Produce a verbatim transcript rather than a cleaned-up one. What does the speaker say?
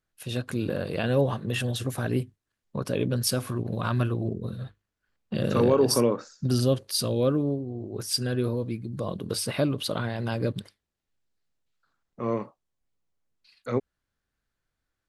في شكل، يعني هو مش مصروف عليه. هو تقريبا سافروا وعملوا آه، صوروا س- وخلاص. بالظبط صوروا، والسيناريو هو بيجيب بعضه، بس حلو بصراحة يعني عجبني. اه.